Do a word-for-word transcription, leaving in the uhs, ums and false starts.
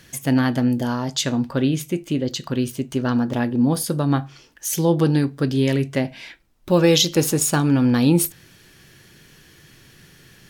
se nadam da će vam koristiti, da će koristiti vama dragim osobama. Slobodno ju podijelite, povežite se sa mnom na Instagramu.